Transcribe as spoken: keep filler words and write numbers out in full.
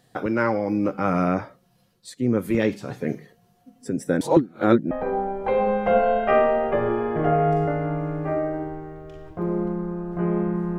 We're now on uh, Schema V eight, I think, since then. Oh, uh,